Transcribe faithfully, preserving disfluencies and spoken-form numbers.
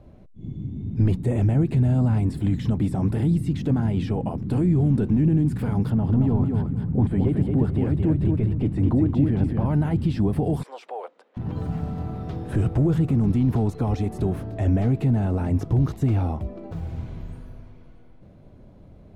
Mit der American Airlines fliegst du noch bis am dreißigsten Mai schon ab dreihundertneunundneunzig Franken nach New York. Und für jedes buchte Retour-Ticket gibt es einen Gutschein für ein paar Nike-Schuhe von Ochsner Sport. Für Buchungen und Infos gehst du jetzt auf american airlines punkt c h.